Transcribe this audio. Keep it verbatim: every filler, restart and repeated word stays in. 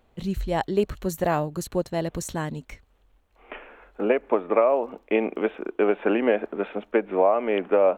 Riflja. Lep pozdrav, gospod veleposlanik. Lep pozdrav in veseli me, da sem spet z vami, da